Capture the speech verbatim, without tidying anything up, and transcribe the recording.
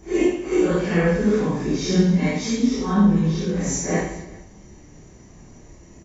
Your character from fiction can change one major aspect